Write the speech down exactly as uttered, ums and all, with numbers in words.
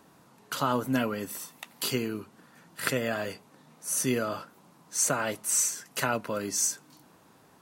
Clawdd newydd, ciw, chaeau, suo, saets, cowbois.